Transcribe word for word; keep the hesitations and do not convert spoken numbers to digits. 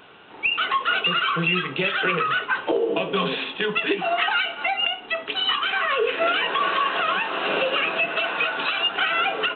It's for you to get rid of those stupid...